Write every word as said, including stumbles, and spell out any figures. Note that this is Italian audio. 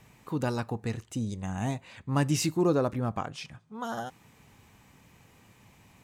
dalla copertina, eh, ma di sicuro dalla prima pagina. Ma